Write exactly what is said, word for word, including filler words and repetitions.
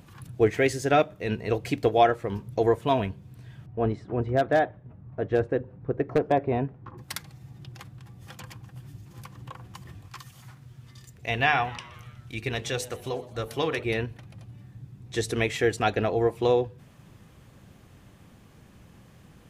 where it traces it up, and it'll keep the water from overflowing. Once you, once you have that adjusted, put the clip back in. And now you can adjust the float, the float again, just to make sure it's not going to overflow.